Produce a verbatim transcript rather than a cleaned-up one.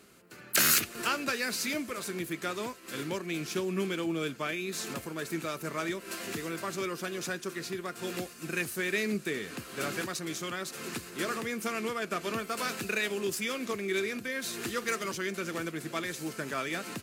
Anda ya siempre ha significado el morning show número uno del país, una forma distinta de hacer radio que con el paso de los años ha hecho que sirva como referente de las demás emisoras. Y ahora comienza una nueva etapa, una etapa revolución con ingredientes que yo creo que los oyentes de cuarenta principales buscan cada día.